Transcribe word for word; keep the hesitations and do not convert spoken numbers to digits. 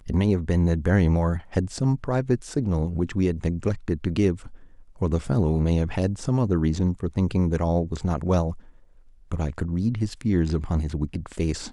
It may have been that Barrymore had some private signal which we had neglected to give, or the fellow may have had some other reason for thinking that all was not well, but I could read his fears upon his wicked face.